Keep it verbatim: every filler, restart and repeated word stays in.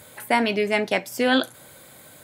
C'est à mes deuxièmes capsules.